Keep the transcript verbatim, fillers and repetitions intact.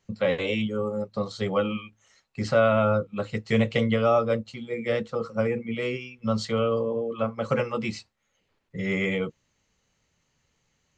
contra ellos, entonces igual quizás las gestiones que han llegado acá en Chile que ha hecho Javier Milei no han sido las mejores noticias. Eh,